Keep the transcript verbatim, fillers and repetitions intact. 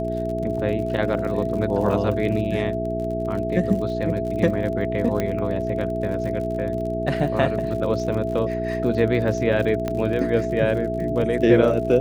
कि भाई क्या कर रहे हो, तुम्हें थोड़ा सा भी नहीं है। आंटी तो गुस्से में थी कि मेरे बेटे को ये लोग ऐसे करते हैं वैसे करते हैं, और मतलब उस समय तो तुझे भी हंसी आ रही थी, मुझे भी हंसी आ रही थी, भले ही तेरा